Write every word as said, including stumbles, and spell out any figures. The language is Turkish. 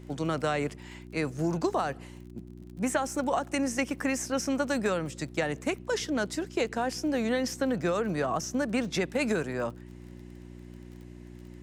olduğuna dair e, vurgu var. Biz aslında bu Akdeniz'deki kriz sırasında da görmüştük. Yani tek başına Türkiye karşısında Yunanistan'ı görmüyor. Aslında bir cephe görüyor.